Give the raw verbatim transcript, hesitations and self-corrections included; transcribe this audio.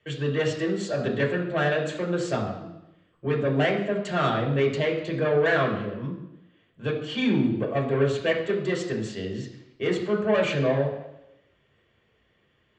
the distance of the different planets from the sun, with the length of time they take to go round him, the cube of the respective distances is proportional